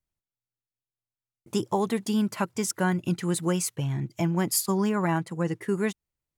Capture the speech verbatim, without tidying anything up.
The older Dean tucked his gun into his waistband and went slowly around to where the cougars